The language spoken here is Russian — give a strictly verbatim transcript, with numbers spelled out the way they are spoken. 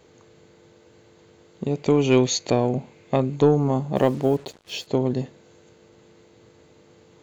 я тоже устал от дома работ что ли